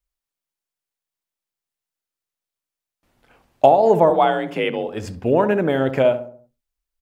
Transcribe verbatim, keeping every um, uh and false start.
All of our wiring cable is born in America,